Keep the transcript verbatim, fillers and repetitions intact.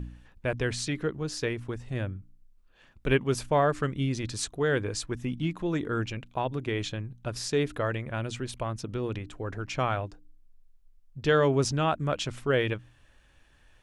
that their secret was safe with him. But it was far from easy to square this with the equally urgent obligation of safeguarding Anna's responsibility toward her child. Darrow was not much afraid of